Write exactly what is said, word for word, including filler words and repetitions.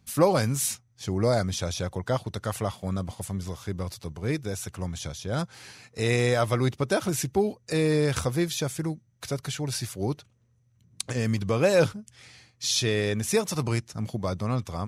פלורנס, שהוא לא היה משעשע כל כך, הוא תקף לאחרונה בחוף המזרחי בארצות הברית, זה עסק לא משעשע, אבל הוא התפתח לסיפור חביב שאפילו קצת קשור לספרות. מתברר שנשיא ארצות הברית המכובד, דונלד טראמפ,